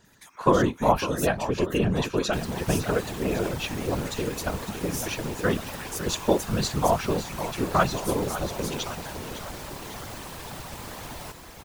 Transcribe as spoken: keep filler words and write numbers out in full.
Corey Marshall, the actor who did the English voice acting to main character Rio in Shimmy one and two and Star Trek Shimmy three. There is support from Mister Marshall to reprise his role as Husband Just Like That.